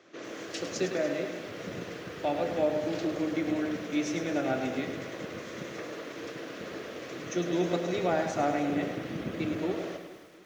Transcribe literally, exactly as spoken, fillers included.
सबसे पहले power cord को टू ट्वेंटी वोल्ट एसी में लगा दीजिए। जो दो पतली वायर्स आ रही हैं इनको